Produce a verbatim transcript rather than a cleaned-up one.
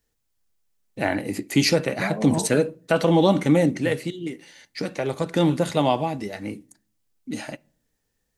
يعني في في شويه لا حتى هو المسلسلات بتاعت رمضان كمان تلاقي في شويه علاقات كده متداخله مع بعض يعني.